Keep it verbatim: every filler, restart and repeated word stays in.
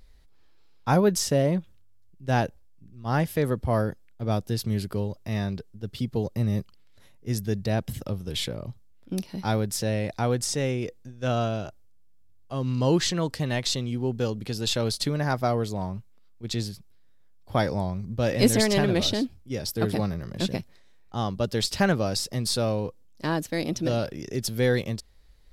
I would say that my favorite part about this musical and the people in it is the depth of the show. Okay. I would say I would say the emotional connection you will build, because the show is two and a half hours long, which is quite long. But and is there an intermission? Yes, there's okay. one intermission. Okay. Um, but there's ten of us, and so ah, it's very intimate. The, it's very intimate.